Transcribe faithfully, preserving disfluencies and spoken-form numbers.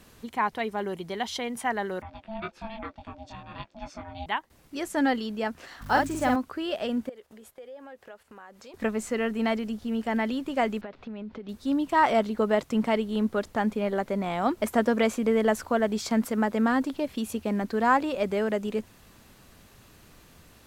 dedicato ai valori della scienza e alla loro Io sono Lidia. Oggi siamo qui e intervisteremo il prof Maggi, professore ordinario di chimica analitica al Dipartimento di Chimica e ha ricoperto incarichi importanti nell'Ateneo. È stato preside della Scuola di Scienze Matematiche, Fisiche e Naturali ed è ora direttore